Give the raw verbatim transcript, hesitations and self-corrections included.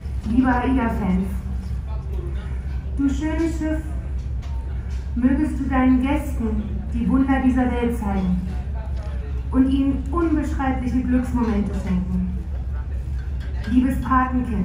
Lieber AIDA-Fans, du schönes Schiff, mögest du deinen Gästen die Wunder dieser Welt zeigen und ihnen unbeschreibliche Glücksmomente schenken. Liebes Patenkind,